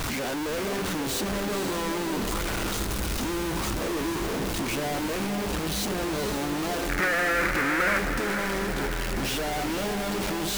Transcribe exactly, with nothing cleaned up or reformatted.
Jamais plus seul, jamais plus seul, ma tête, ma tête, jamais plus